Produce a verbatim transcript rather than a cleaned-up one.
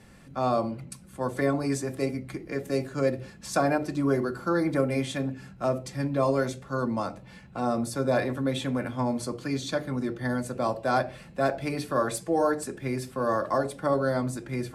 Um, for families, if they could, if they could sign up to do a recurring donation of ten dollars per month. Um, so that information went home. So please check in with your parents about that. That pays for our sports, it pays for our arts programs, it pays for